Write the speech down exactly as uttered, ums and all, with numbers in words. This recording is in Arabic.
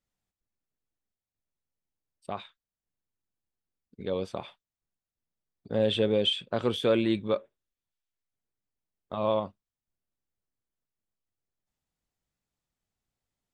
صح. إجابة صح. ماشي يا باشا، آخر سؤال ليك بقى. اه.